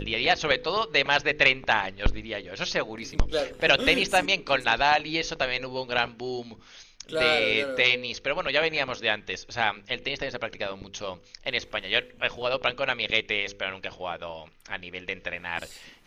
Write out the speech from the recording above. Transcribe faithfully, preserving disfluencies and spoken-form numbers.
día a día, sobre todo de más de treinta años, diría yo, eso segurísimo. Claro. Pero tenis también, con Nadal y eso también hubo un gran boom claro, de claro. tenis, pero bueno, ya veníamos de antes. O sea, el tenis también se ha practicado mucho en España. Yo he jugado plan con amiguetes, pero nunca he jugado a nivel de entrenar